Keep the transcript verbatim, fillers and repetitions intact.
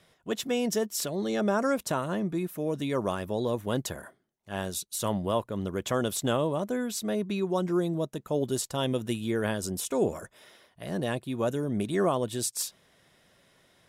which means it's only a matter of time before the arrival of winter. As some welcome the return of snow, others may be wondering what the coldest time of the year has in store, and AccuWeather meteorologists